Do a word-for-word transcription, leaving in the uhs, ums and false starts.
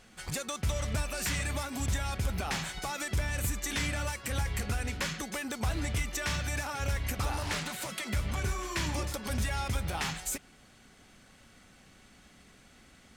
ਜਦੋਂ ਤੁਰਦਾ ਤਾਂ ਸ਼ੇਰ ਵਾਂਗੂ ਜਾਪਦਾ, ਪਾਵੇ ਪੈਰ ਚ ਲੀੜਾ ਲੱਖ ਲੱਖ ਦਾ ਨੀ, ਪੱਟੂ ਪਿੰਡ ਬੰਨ ਕੇ ਚਾਦਰਾ ਰੱਖਦਾ। I'm a motherfucking ਗੱਭਰੂ ਪੁੱਤ ਪੰਜਾਬ ਦਾ।